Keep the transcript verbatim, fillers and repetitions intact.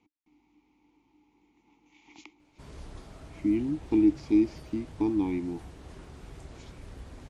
фильм полицейский по найму.